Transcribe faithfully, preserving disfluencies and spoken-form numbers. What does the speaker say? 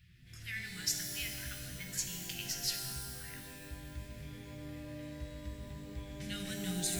clear to us that we had probably been seeing cases for a while. No one knows